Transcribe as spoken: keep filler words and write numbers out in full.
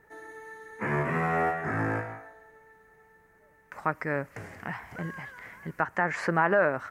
Je crois qu'elle elle, elle partage ce malheur.